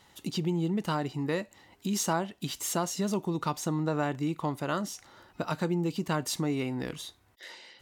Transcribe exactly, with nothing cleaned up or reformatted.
iki bin yirmi tarihinde İSAR İhtisas Yaz Okulu kapsamında verdiği konferans ve akabindeki tartışmayı yayınlıyoruz.